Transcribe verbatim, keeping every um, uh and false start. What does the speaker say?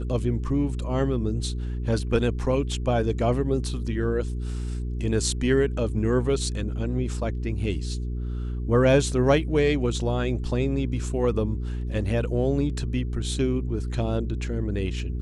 of improved armaments has been approached by the governments of the earth in a spirit of nervous and unreflecting haste, whereas the right way was lying plainly before them and had only to be pursued with calm determination.